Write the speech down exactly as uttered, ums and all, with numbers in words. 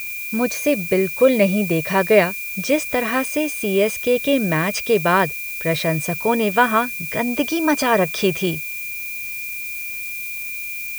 मुझसे बिल्कुल नहीं देखा गया जिस तरह से सी एस के के मैच के बाद प्रशंसकों ने वहाँ गंदगी मचा रखी थी।